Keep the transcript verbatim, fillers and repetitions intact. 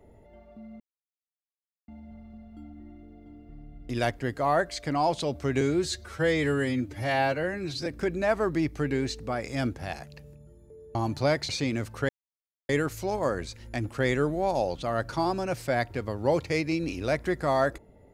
Electric arcs can also produce cratering patterns that could never be produced by impact. Complex scene of crater floors and crater walls are a common effect of a rotating electric arc